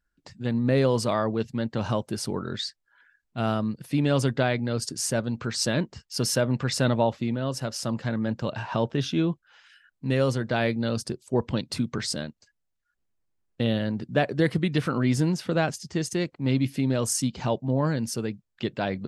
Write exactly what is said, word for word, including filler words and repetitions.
than males are with mental health disorders. Um, females are diagnosed at seven percent. So seven percent of all females have some kind of mental health issue. Males are diagnosed at four point two percent. And that there could be different reasons for that statistic. Maybe females seek help more, and so they get di-